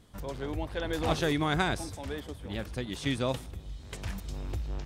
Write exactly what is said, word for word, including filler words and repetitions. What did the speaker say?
Bon, je vais vous montrer la maison. I'll show you my house. You have to take your shoes off.